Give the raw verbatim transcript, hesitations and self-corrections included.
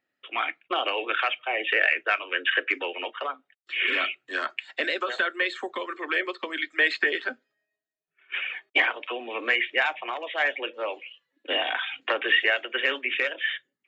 gemaakt. Nou, de hoge gasprijzen, ja, heeft daar nog een schepje bovenop gedaan. Ja, ja. En, en wat is nou het meest voorkomende probleem? Wat komen jullie het meest tegen? Ja, wat komen we het meest? Ja, van alles eigenlijk wel. Ja, dat is, ja, dat is heel divers.